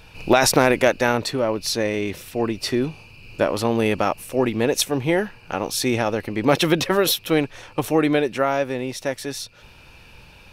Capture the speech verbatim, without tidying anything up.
Last night it got down to, I would say, forty-two. That was only about forty minutes from here. I don't see how there can be much of a difference between a forty minute drive in East Texas